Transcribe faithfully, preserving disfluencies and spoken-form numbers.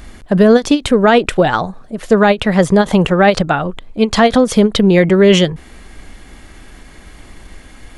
Ability to write well, if the writer has nothing to write about, entitles him to mere derision.